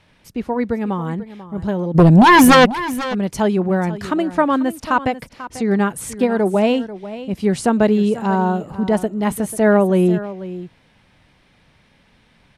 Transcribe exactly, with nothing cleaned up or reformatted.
Before we bring them on, we're going to play a little bit of music. I'm going to tell you where I'm coming from on this topic so you're not scared away. If you're somebody uh, who doesn't necessarily